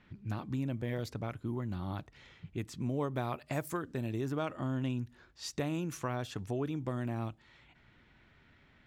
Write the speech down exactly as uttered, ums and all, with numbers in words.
not being embarrassed about who we're not. It's more about effort than it is about earning, staying fresh, avoiding burnout.